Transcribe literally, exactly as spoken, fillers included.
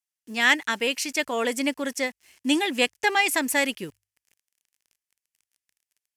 ഞാൻ അപേക്ഷിച്ച കോളേജിനെക്കുറിച്ച് നിങ്ങൾ വ്യക്തമായി സംസാരിക്കൂ.